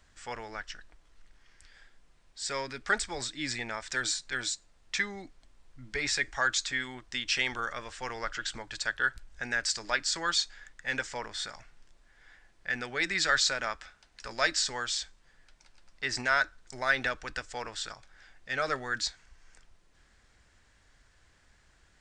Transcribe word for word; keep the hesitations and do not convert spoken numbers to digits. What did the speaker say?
photoelectric. So the principle is easy enough. There's there's two basic parts to the chamber of a photoelectric smoke detector, and that's the light source and a photocell. And the way these are set up, the light source is not lined up with the photocell. In other words,